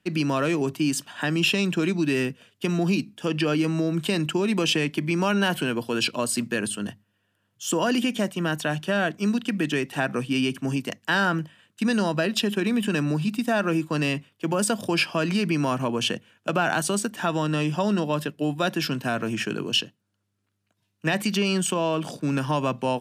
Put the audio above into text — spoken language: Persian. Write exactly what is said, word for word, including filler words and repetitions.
بیمارای اوتیسم همیشه اینطوری بوده که محیط تا جای ممکن طوری باشه که بیمار نتونه به خودش آسیب برسونه. سوالی که کتی مطرح کرد این بود که به جای طراحی یک محیط امن، تیم نوآوری چطوری میتونه محیطی طراحی کنه که باعث خوشحالی بیمارها باشه و بر اساس توانایی‌ها و نقاط قوتشون طراحی شده باشه. نتیجه این سوال خونه‌ها و باغ